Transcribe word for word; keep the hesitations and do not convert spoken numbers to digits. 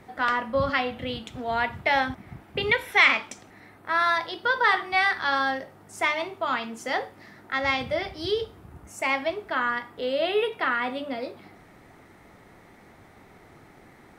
Carbohydrate, water, പിന്നെ fat. ഇപ്പോൾ പറഞ്ഞ സെവൻ പോയിൻറ്റ്സ്, അതായത് ഈ സെവൻ കാ ഏഴ് കാര്യങ്ങൾ